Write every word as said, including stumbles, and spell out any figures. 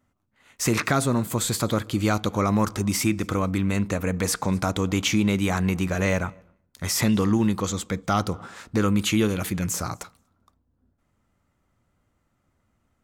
Se il caso non fosse stato archiviato con la morte di Sid, probabilmente avrebbe scontato decine di anni di galera, essendo l'unico sospettato dell'omicidio della fidanzata.